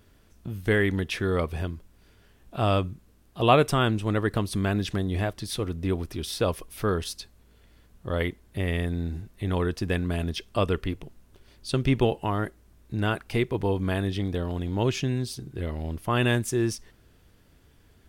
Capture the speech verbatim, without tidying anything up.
very mature of him. Uh, a lot of times whenever it comes to management, you have to sort of deal with yourself first, right? And in order to then manage other people. Some people aren't not capable of managing their own emotions, their own finances.